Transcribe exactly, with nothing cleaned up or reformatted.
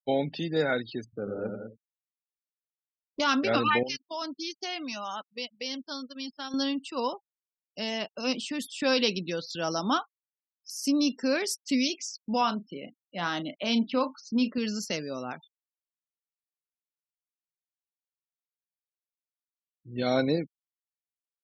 Conti'yi de herkes sever. Yani bilmiyorum, yani herkes bon... Conti'yi sevmiyor. Be- benim tanıdığım insanların çoğu e, şu şöyle gidiyor sıralama. Snickers, Twix, Bounty. Yani en çok Snickers'ı seviyorlar. Yani